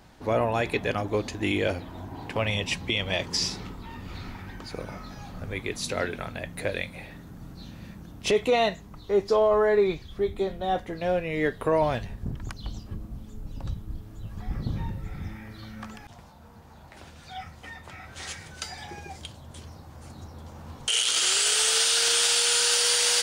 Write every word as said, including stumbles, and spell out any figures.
If I don't like it, then I'll go to the uh, twenty inch B M X. So let me get started on that cutting. Chicken, it's already freaking afternoon and you're crowing.